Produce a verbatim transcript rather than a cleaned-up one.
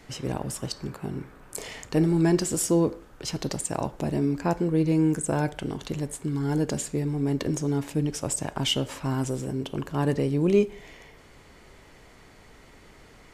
mich wieder ausrichten können. Denn im Moment ist es so, ich hatte das ja auch bei dem Kartenreading gesagt und auch die letzten Male, dass wir im Moment in so einer Phönix aus der Asche Phase sind. Und gerade der Juli